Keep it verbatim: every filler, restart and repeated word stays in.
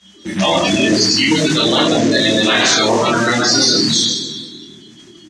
Technology is used in the lab and in I S O on-premise systems.